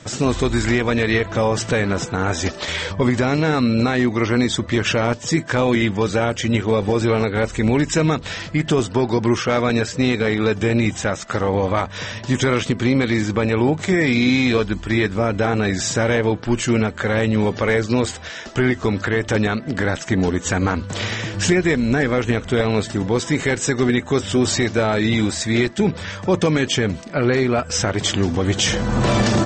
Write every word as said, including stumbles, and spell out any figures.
Opasnost od izlijevanja rijeka ostaje na snazi. Ovih dana najugroženiji su pješaci kao i vozači njihova vozila na gradskim ulicama i to zbog obrušavanja snijega i ledenica s krovova. Jučerašnji primjer iz Banja Luke i od prije dva dana iz Sarajeva upućuju na krajnju opreznost prilikom kretanja gradskim ulicama. Slijede najvažnije aktualnosti u Bosni i Hercegovini, kod susjeda i u svijetu. O tome će Lejla Sarić-Ljubović.